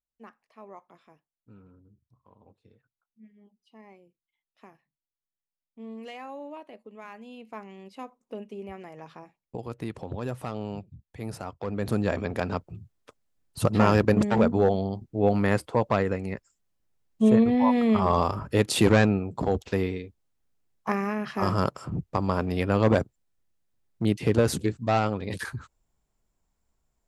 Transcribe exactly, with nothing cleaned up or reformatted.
หนักเท่าร็อกอะค่ะอืมอ๋อโอเคอืมใช่ค่ะอืมแล้วว่าแต่คุณวานี่ฟังชอบดนตรีแนวไหนล่ะคะปกติผมก็จะฟังเพลงสากลเป็นส่วนใหญ่เหมือนกันครับส่วนมาค่ะกจะเป็นอืมพวกแบบวงวงแมสทั่วไปอะไรเงี้ยอืเช่นพวกเอ่อมเอ็ดชีแรนโคเพลย์อ่าค่ะอ่าฮะประมาณนี้แล้วก็แบบมี Taylor Swift บ้างอะไรเงี้ย